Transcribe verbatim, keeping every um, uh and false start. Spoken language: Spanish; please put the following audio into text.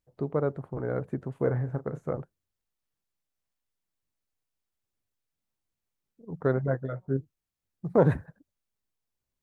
Tú para tu funeral si tú fueras esa persona. ¿Cuál es la clase?